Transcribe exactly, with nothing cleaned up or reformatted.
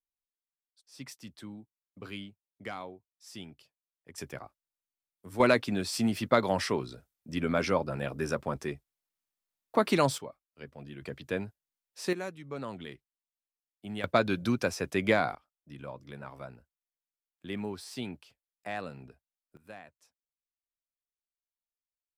soixante-deux, Brie, Gao, Cinq, et cetera. Voilà qui ne signifie pas grand-chose, dit le major d'un air désappointé. Quoi qu'il en soit, répondit le capitaine, c'est là du bon anglais. Il n'y a pas de doute à cet égard, dit Lord Glenarvan. Les mots Cinq, Island, That,